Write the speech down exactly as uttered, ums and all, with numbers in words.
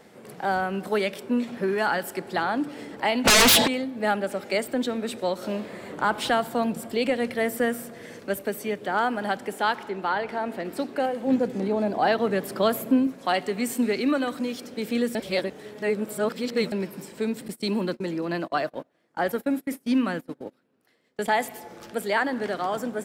ähm, Projekten höher als geplant. Ein Beispiel, wir haben das auch gestern schon besprochen, Abschaffung des Pflegeregresses. Was passiert da? Man hat gesagt im Wahlkampf, ein Zucker, hundert Millionen Euro wird es kosten. Heute wissen wir immer noch nicht, wie viel es wäre. Da eben so viel mit fünfhundert bis siebenhundert Millionen Euro. Also fünf bis siebenmal so hoch. Das heißt, was lernen wir daraus und was